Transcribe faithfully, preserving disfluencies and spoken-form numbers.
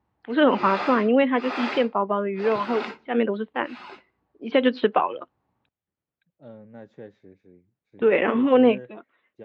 不是很划算，因为它就是一片薄薄的鱼肉，然后下面都是饭，一下就吃饱了。嗯，那确实是。对，然后那个